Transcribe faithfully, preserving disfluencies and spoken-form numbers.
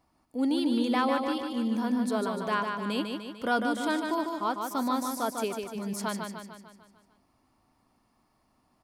उनी मिलावटी इन्धन जलाउँदा हुने प्रदूषणको हदसम्म सचेत हुन्छन्।